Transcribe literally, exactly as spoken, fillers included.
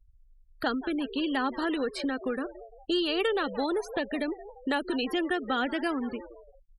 కంపెనీకి లాభాలు వచ్చినా కూడా ఈ ఏడు నా బోనస్ తగ్గడం నాకు నిజంగా బాధగా ఉంది.